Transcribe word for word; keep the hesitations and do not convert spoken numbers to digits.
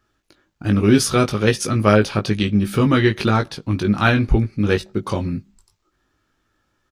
Ein Rösrather Rechtsanwalt hatte gegen die Firma geklagt und in allen Punkten Recht bekommen.